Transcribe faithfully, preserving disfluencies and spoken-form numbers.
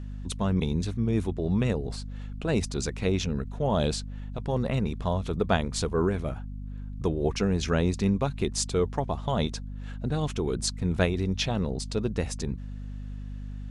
by means of movable mills, placed as occasion requires, upon any part of the banks of a river. The water is raised in buckets to a proper height, and afterwards conveyed in channels to the destined